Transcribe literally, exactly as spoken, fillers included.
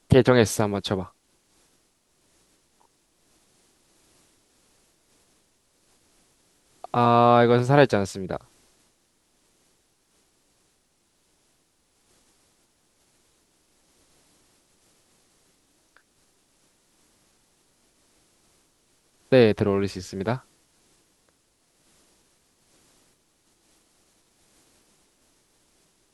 개정했어. 한번 쳐봐. 아, 이것은 살아있지 않습니다. 네, 들어 올릴 수 있습니다.